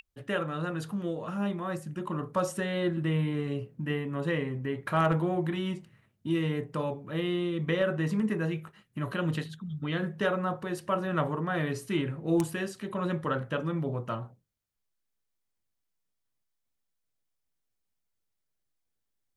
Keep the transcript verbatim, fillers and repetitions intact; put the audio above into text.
alterna, o sea, no es como, ay, me voy a vestir de color pastel, de, de no sé, de cargo gris y de top eh, verde, ¿sí me entiendes? Así, sino que la muchacha es como muy alterna, pues, parte en la forma de vestir. ¿O ustedes qué conocen por alterno en Bogotá?